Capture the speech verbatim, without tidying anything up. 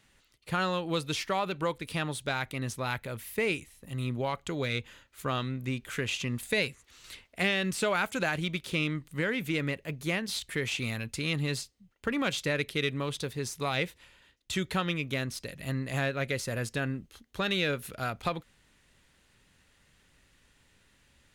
kind of was the straw that broke the camel's back in his lack of faith, and he walked away from the Christian faith. And so after that, he became very vehement against Christianity, and has pretty much dedicated most of his life to coming against it. And had, like I said, has done plenty of uh, public